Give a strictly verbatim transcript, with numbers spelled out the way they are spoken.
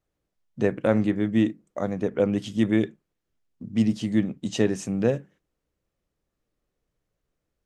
Deprem gibi bir hani depremdeki gibi bir iki gün içerisinde